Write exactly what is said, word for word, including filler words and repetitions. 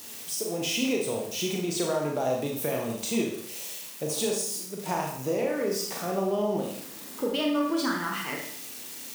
so when she gets old, she can be surrounded by a big family too. It's just the path there is kind of lonely. 普遍都不想要孩子。